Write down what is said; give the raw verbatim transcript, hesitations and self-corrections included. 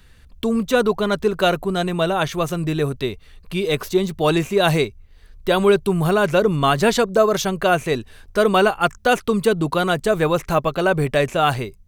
तुमच्या दुकानातील कारकूनाने मला आश्वासन दिले होते की एक्सचेंज पॉलिसी आहे, त्यामुळे तुम्हाला जर माझ्या शब्दावर शंका असेल तर मला आत्ताच तुमच्या दुकानाच्या व्यवस्थापकाला भेटायचं आहे.